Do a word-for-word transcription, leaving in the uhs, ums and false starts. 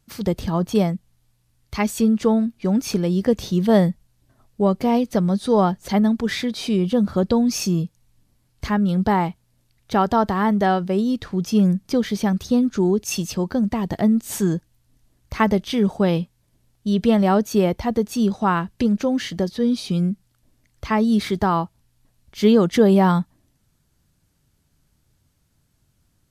付的条件，他心中涌起了一个提问：我该怎么做才能不失去任何东西？他明白，找到答案的唯一途径就是向天主祈求更大的恩赐，他的智慧，以便了解他的计划并忠实地遵循。他意识到，只有这样，